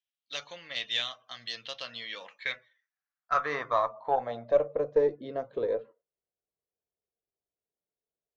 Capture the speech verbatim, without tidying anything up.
La commedia, ambientata a New York, aveva come interprete Ina Claire.